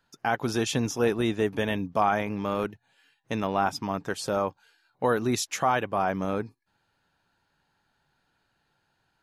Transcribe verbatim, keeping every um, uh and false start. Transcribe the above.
acquisitions lately. They've been in buying mode in the last month or so, or at least try to buy mode.